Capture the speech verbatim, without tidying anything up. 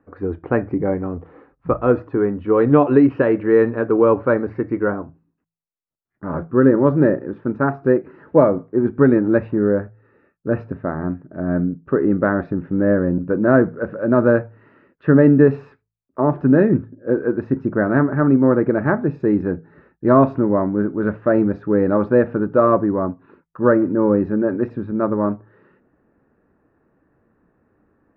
because there was plenty going on for us to enjoy, not least, Adrian, at the world-famous City Ground. Oh, it was brilliant, wasn't it? It was fantastic. Well, it was brilliant unless you were a Leicester fan. Um, pretty embarrassing from their end. But no, another tremendous afternoon at, at the City Ground. How, how many more are they going to have this season? The Arsenal one was, was a famous win. I was there for the Derby one. Great noise. And then this was another one.